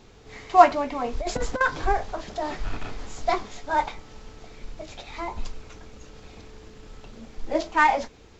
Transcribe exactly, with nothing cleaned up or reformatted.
Toy, toy, toy. This is not part of the steps, but this cat. This cat is